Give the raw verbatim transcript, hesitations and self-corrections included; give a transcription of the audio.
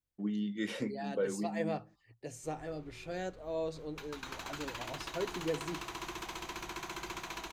Wii Ja, bei das war Wii. einfach das sah einfach bescheuert aus und, äh, also aus heutiger Sicht